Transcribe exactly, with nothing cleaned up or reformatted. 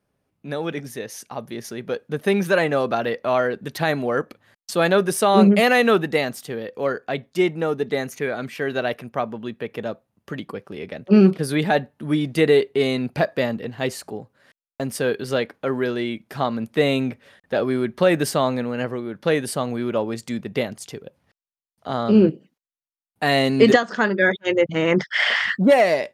No, it exists, obviously, but the things that I know about it are the time warp. So I know the song Mhm. and I know the dance to it, or I did know the dance to it. I'm sure that I can probably pick it up pretty quickly again Mm. 'cause we had we did it in pep band in high school. And so it was like a really common thing that we would play the song, and whenever we would play the song, we would always do the dance to it. Um, Mm. It and does kinda go hand in hand. Yeah.